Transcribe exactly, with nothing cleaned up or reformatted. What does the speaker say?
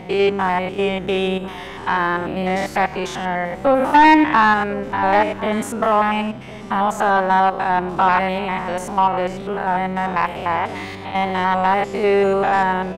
in the um, nurse practitioner program, um, uh, brainstorming, and also love um, gardening and the smallest uh, like that. And I like to um,